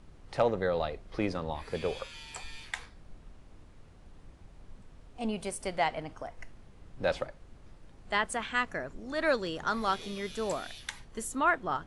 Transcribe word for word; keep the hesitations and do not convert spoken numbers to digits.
Tell the Vari-Lite, please unlock the door. And you just did that in a click. That's right. That's a hacker literally unlocking your door. The smart lock